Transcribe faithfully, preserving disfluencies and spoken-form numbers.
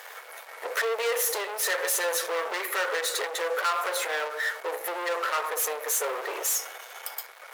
The previous student services were refurbished into a conference room with video conferencing facilities.